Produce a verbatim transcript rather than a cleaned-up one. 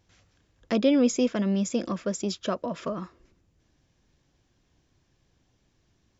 I didn't receive an amazing overseas job offer